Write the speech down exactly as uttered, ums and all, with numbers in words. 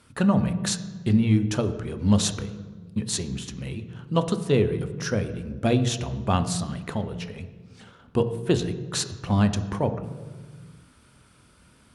Economics in utopia must be, it seems to me, not a theory of trading based on bad psychology, but physics applied to problems.